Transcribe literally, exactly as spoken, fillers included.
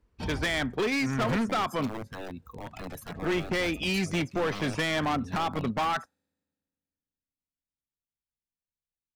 Shazam, please. Mm-hmm. Someone stop him. three K easy for Shazam on top of the box.